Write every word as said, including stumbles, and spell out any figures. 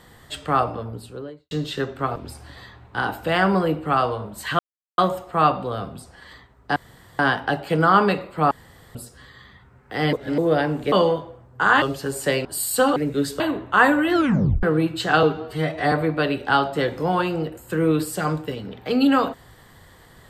problems, relationship problems, uh, family problems, health, health problems, uh, uh, economic problems, and oh, I'm getting, oh, I'm just saying, so goosebumps. I, I really want to reach out to everybody out there going through something, and you know,